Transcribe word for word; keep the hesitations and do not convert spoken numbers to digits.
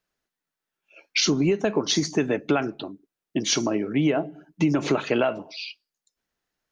Su dieta consiste de plancton, en su mayoría dinoflagelados.